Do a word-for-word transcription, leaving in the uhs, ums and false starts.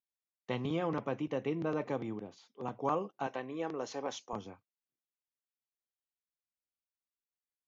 Tenia una petita tenda de queviures, la qual atenia amb la seva esposa.